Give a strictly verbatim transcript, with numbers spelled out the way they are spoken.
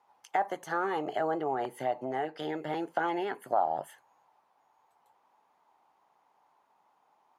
At the time, Illinois had no campaign finance laws.